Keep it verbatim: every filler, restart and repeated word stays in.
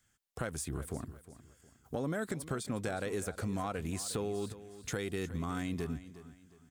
Privacy reform. While Americans' personal data is a commodity sold, traded, mined, and